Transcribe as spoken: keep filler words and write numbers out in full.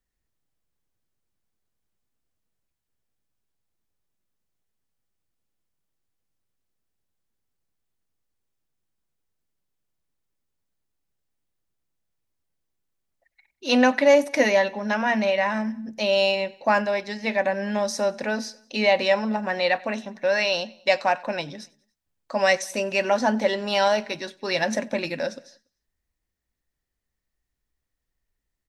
¿Y no crees que de alguna manera, eh, cuando ellos llegaran nosotros, idearíamos la manera, por ejemplo, de, de acabar con ellos? Como de extinguirlos ante el miedo de que ellos pudieran ser peligrosos.